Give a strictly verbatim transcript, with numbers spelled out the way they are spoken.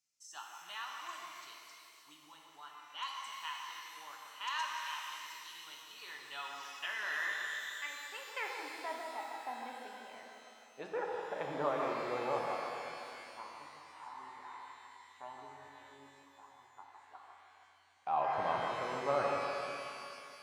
Sup now, wouldn't it? We wouldn't want that to happen or have happened to anyone here, no sir. I think there's some subtext I'm missing here. Is there? I have no idea what's going on. Oh, come on, what's going on?